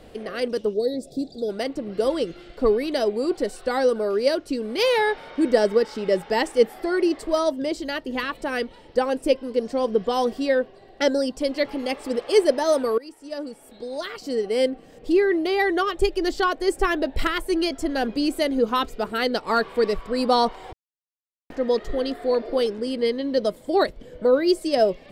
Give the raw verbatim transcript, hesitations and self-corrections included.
Nine, but the Warriors keep the momentum going. Karina Wu to Starla Murillo to Nair, who does what she does best. It's thirty twelve Mission at the halftime. Dawn's taking control of the ball here. Emily Tincher connects with Isabella Mauricio, who splashes it in. Here, Nair not taking the shot this time, but passing it to Nambisen, who hops behind the arc for the three ball. Comfortable twenty-four point lead and into the fourth. Mauricio